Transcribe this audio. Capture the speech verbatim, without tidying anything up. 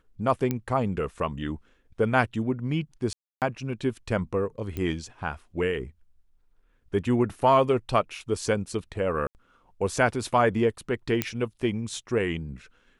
Nothing kinder from you than that you would meet this imaginative temper of his halfway, that you would farther touch the sense of terror, or satisfy the expectation of things strange,